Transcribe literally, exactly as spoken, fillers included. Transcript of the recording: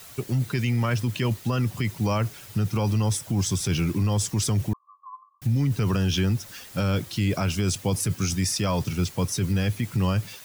um bocadinho mais do que é o plano curricular natural do nosso curso, ou seja, o nosso curso é um curso muito abrangente, uh, que às vezes pode ser prejudicial, outras vezes pode ser benéfico, não é?